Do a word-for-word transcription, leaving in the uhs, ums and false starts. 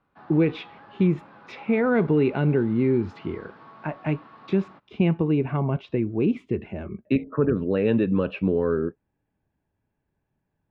which he's terribly underused here. I, I just can't believe how much they wasted him. It could have landed much more